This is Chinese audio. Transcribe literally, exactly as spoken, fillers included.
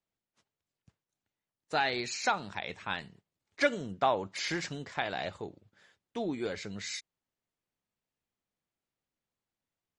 在上海滩正道驰骋开来后，杜月笙